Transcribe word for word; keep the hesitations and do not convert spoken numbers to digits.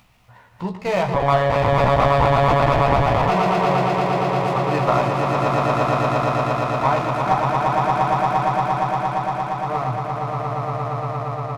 Tudo que é